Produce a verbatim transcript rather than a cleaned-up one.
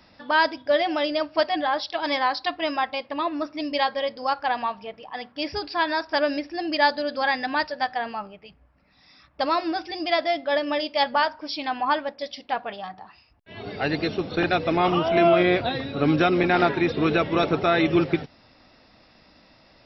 બાદ ગળે મળીને વતન રાષ્ટ્ર અને રાષ્ટ્રપ્રેમ માટે તમામ મુસ્લિમ બિરાદરોએ દુઆ કરવામાં આવી હતી અને કેશોદ શહેરના સર્વ મુસ્લિમ બિરાદરો દ્વારા નમાઝ અદા કરવામાં આવી હતી। તમામ મુસ્લિમ બિરાદરોએ ગળે મળી ત્યારબાદ ખુશીના માહોલ વચ્ચે છૂટા પડ્યા હતા। આજે કેશોદ શહેરના તમામ મુસ્લિમોએ રમજાન મહિનાના ત્રીસ રોજા પૂરા થતા ઈદ ઉલ ફિત્ર